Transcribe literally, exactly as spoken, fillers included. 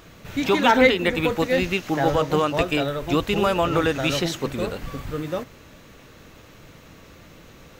চব্বিশ ঘন্টা ইন্ডিয়া টিভির প্রতিনিধির পূর্ব বর্ধমান থেকে জ্যোতির্ময় মণ্ডলের বিশেষ প্রতিবেদন।